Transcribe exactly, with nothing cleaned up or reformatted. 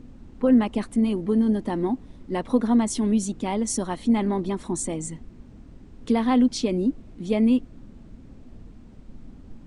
Paul McCartney ou Bono notamment, la programmation musicale sera finalement bien française. Clara Luciani, Vianney,